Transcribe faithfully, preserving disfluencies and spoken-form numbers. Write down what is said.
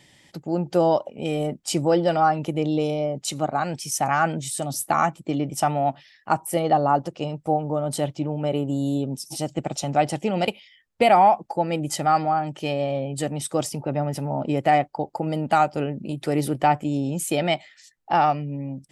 questo punto, ehm, ci vogliono anche delle ci vorranno, ci saranno, ci sono stati delle, diciamo, azioni dall'alto che impongono certi numeri di certe percentuali, certi numeri, però come dicevamo anche i giorni scorsi in cui abbiamo, diciamo, io e te co- commentato i tuoi risultati insieme, um,